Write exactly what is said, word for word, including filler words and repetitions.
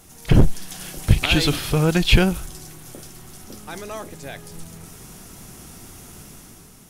Pictures I, of furniture? I'm an architect.